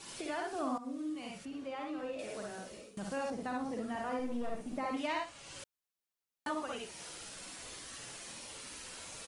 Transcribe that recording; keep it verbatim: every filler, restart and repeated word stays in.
Llegando a un eh, fin de año, eh, bueno, eh, nosotros estamos en una radio universitaria. Estamos con el